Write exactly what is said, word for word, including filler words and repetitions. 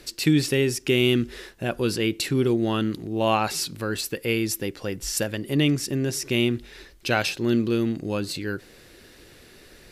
Tuesday's game, that was a two to one loss versus the A's. They played seven innings in this game. Josh Lindblom was your